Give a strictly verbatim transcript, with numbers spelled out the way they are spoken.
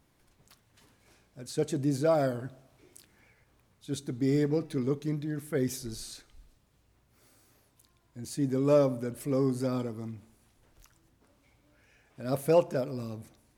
I had such a desire just to be able to look into your faces and see the love that flows out of them. And I felt that love.